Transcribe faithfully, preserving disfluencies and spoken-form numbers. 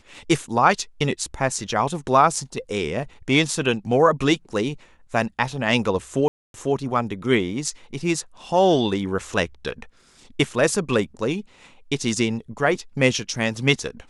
If light in its passage out of glass into air be incident more obliquely than at an angle of forty to forty-one degrees, it is wholly reflected. If less obliquely, it is in great measure transmitted.